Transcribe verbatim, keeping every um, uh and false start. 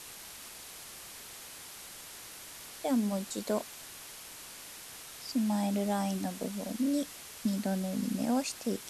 ではもう一度スマイルラインの部分ににど縫い目をしていき